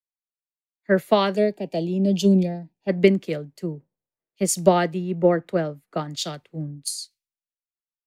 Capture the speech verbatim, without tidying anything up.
Her father, Catalino Junior, had been killed too. His body bore twelve gunshot wounds.